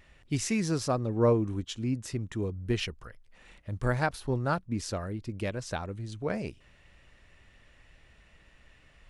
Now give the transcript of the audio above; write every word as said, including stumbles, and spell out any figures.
He sees us on the road which leads him to a bishopric, and perhaps will not be sorry to get us out of his way.